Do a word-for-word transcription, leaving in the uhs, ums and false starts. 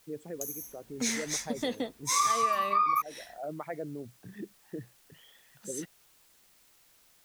هي صح يبقى تيجي بتاعتين دي اهم حاجه يعني. ايوه ايوه اهم حاجه اهم حاجه النوم. طب